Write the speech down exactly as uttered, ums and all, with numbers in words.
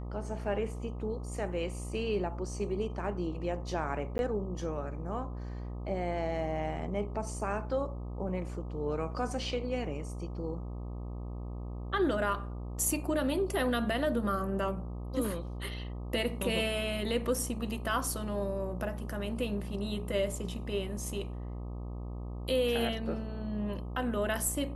Cosa faresti tu se avessi la possibilità di viaggiare per un giorno, eh, nel passato o nel futuro? Cosa sceglieresti tu? Allora, sicuramente è una bella domanda, Mm. perché le possibilità sono praticamente infinite se ci pensi. E Certo. mm, allora, se